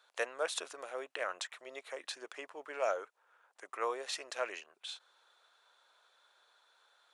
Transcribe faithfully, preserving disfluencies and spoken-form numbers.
Then most of them hurried down to communicate to the people below the glorious intelligence.